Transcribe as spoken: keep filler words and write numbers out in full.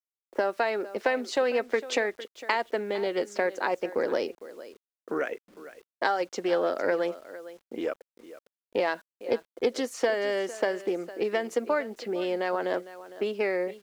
So if I'm if I'm showing up for church at the minute it starts, I think we're late. Right, right. I like to be a little early. Yep, yep. Yeah, it it just uh, says the event's important to me, and I want to be here